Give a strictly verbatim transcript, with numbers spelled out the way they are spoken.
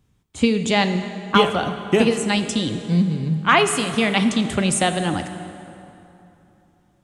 to Gen Alpha yeah, yeah. because it's nineteen. Mm-hmm. I see it here in nineteen twenty-seven. I'm like,